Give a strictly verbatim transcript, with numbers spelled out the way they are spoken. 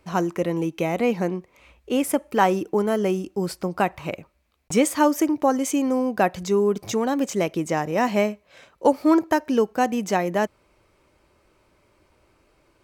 हल करन लई कह रहे हैं, ये सप्लाई उन्हां लई उस तों घੱਟ है। जिस हाउसिंग पॉलिसी नूं गठजोड़ चोणां विच लैके जा रहा है, वो हुण तक लोकां दी जायदाद